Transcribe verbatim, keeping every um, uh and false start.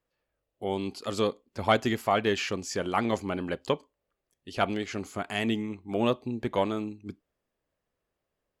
Und also der heutige Fall, der ist schon sehr lang auf meinem Laptop. Ich habe nämlich schon vor einigen Monaten begonnen, mit